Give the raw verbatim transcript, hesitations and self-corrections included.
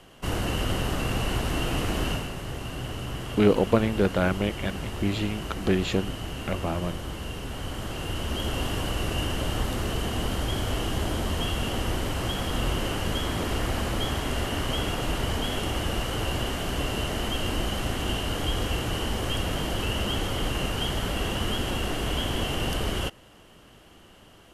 We are opening the dynamic and increasing competition environment.